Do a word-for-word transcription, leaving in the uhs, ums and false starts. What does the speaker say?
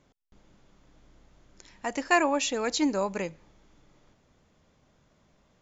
а ты хороший очень добрый